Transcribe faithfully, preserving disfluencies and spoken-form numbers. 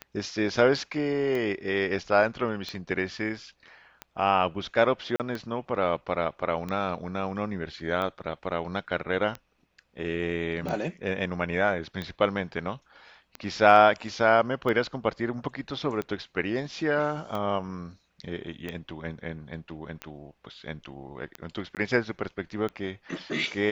Este, sabes que eh, está dentro de mis intereses a buscar opciones, ¿no? Para, para, para una, una, una universidad, para, para una carrera eh, Vale. en, en humanidades principalmente, ¿no? Quizá, quizá me podrías compartir un poquito sobre tu experiencia am, eh, y en tu, en, en, en tu, en tu, pues, en tu, en tu experiencia desde tu perspectiva, ¿qué, qué